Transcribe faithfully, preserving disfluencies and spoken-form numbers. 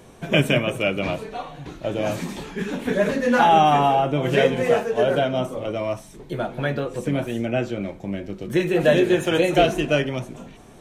ありがとうございます。ありがとうございます。ありがとうございます。ああ、どうも平泉さん、おはようございます。おはようございます。今コメント取ってます。すみません、今ラジオのコメントと全然大丈夫です。全然それ使わせていただきます。